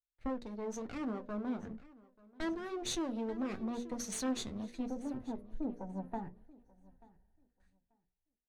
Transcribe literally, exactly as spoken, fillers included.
Quoted as an admirable man, and I am sure you would not make this assertion if you did not have proof of the fact.